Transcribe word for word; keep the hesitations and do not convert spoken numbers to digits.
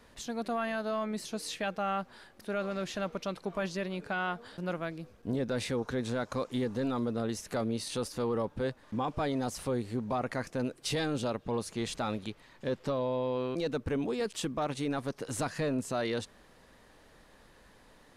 Przygotowania do Mistrzostw Świata, które odbędą się na początku października w Norwegii. Nie da się ukryć, że jako jedyna medalistka Mistrzostw Europy ma Pani na swoich barkach ten ciężar polskiej sztangi. To nie deprymuje, czy bardziej nawet zachęca jeszcze?